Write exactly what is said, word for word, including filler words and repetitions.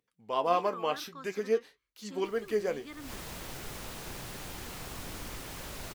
বাবা আমার মার্কশিট দেখে যে কি বলবেন কে জানে।